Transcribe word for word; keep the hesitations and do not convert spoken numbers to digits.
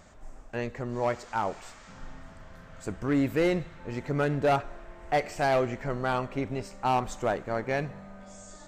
and then come right out. So breathe in as you come under, exhale as you come round, keeping this arm straight. Go again.